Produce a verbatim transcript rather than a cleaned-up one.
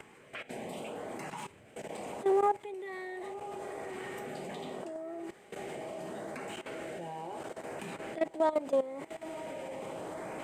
That one there.